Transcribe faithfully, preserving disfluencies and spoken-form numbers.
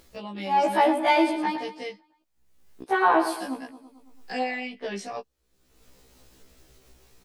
pelo E menos, aí faz né? dez de manhã, Até ter. tá ótimo. É, então, isso é uma